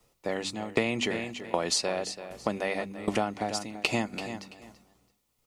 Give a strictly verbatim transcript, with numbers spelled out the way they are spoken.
"There's no danger," the boy said, when they had moved on past the encampment.